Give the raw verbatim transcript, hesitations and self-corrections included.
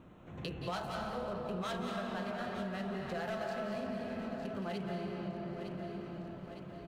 एक बात सुन लो और दिमाग में रख लेना कि मैं कोई जारा वसीम नहीं कि तुम्हारी